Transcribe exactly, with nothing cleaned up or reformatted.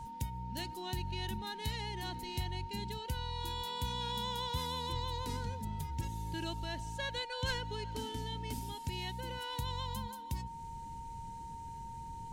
de cualquier manera tiene que llorar. Tropecé de nuevo y con la misma piedra